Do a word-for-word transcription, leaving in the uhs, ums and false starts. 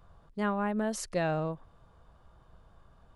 Now I must go.